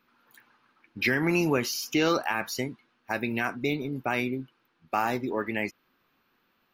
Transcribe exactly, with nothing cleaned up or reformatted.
Germany was still absent, having not been invited by the organization.